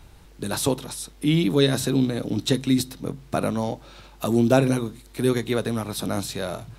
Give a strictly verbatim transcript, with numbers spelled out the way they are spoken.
de las otras. Y voy a hacer un, un checklist para no abundar en algo que creo que aquí va a tener una resonancia